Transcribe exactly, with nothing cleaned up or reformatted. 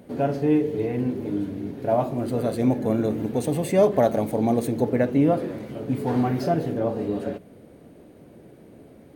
En el trabajo que nosotros hacemos con los grupos asociados para transformarlos en cooperativas y formalizar ese trabajo que nosotros.